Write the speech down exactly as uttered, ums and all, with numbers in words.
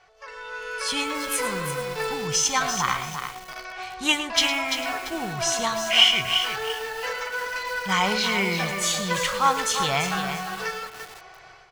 君自故乡来，应知故乡事。来日绮窗前，